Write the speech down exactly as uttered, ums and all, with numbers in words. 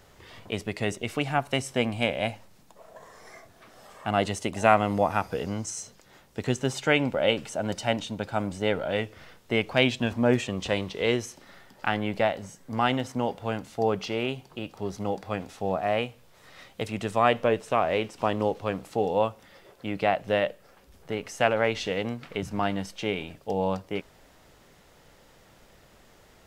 is because if we have this thing here, and I just examine what happens, because the string breaks and the tension becomes zero, the equation of motion changes, and you get minus zero point four g equals zero point four a. If you divide both sides by zero point four, you get that the acceleration is minus g, or the